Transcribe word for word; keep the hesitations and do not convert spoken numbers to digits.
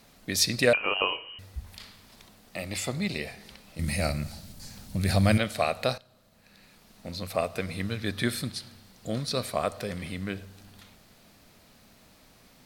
Wir sind ja eine Familie im Herrn. Und wir haben einen Vater, unseren Vater im Himmel. Wir dürfen unser Vater im Himmel